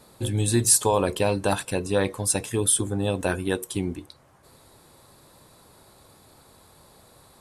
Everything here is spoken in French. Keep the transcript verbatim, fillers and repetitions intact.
Du musée d'histoire locale d'Arcadia est consacré aux souvenirs d'Harriet Quimby.